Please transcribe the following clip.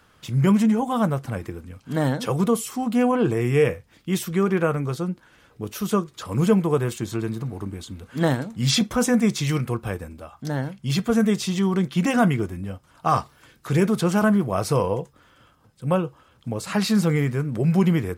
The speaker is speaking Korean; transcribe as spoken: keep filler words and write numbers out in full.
김병준이 효과가 나타나야 되거든요. 네. 적어도 수개월 내에 이 수개월이라는 것은 뭐 추석 전후 정도가 될 수 있을지도 모르겠습니다. 네. 이십 퍼센트의 지지율은 돌파해야 된다. 네. 이십 퍼센트의 지지율은 기대감이거든요. 아, 그래도 저 사람이 와서 정말 뭐 살신성인이든 몸부림이 되든